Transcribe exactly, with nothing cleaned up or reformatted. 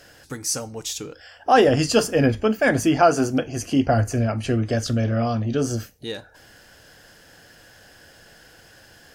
brings so much to it. Oh yeah, he's just in it. But in fairness, he has his his key parts in it. I'm sure we get some later on. He does have... Yeah.